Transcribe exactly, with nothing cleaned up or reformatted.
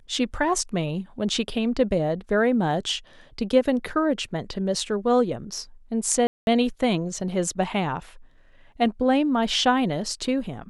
She pressed me, when she came to bed, very much to give encouragement to Mister Williams, and said many things in his behalf, and blamed my shyness to him.